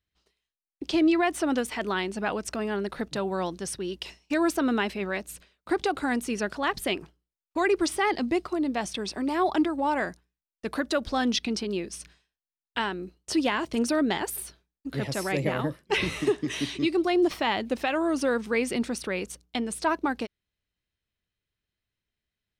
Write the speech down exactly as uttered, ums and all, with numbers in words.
Kim, you read some of those headlines about what's going on in the crypto world this week. Here were some of my favorites. Cryptocurrencies are collapsing. forty percent of Bitcoin investors are now underwater. The crypto plunge continues. Um, so yeah, things are a mess in crypto yes, right now. You can blame the Fed. The Federal Reserve raised interest rates, and the stock market